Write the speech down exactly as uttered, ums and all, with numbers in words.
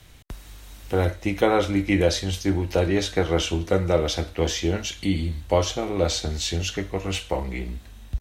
Practica les liquidacions tributàries que resulten de les actuacions i imposa les sancions que corresponguin.